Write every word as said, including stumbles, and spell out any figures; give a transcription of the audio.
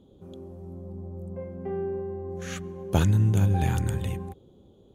spannender Lernerlebnis.